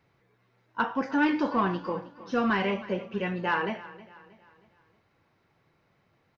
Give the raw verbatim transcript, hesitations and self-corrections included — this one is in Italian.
A portamento conico, chioma eretta e piramidale.